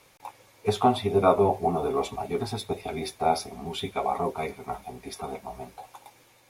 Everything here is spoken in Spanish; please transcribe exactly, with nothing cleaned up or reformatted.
Es considerado uno de los mayores especialistas en música barroca y renacentista del momento.